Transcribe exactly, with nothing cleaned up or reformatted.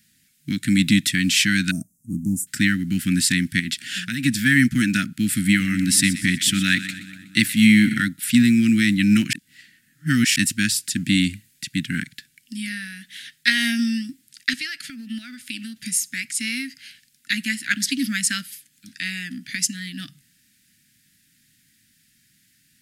what can we do to ensure that we're both clear, we're both on the same page? I think it's very important that both of you are on the same page. So like, if you are feeling one way and you're not, it's best to be to be direct. Yeah. Um, I feel like from a more of a female perspective, I guess I'm speaking for myself um, personally, not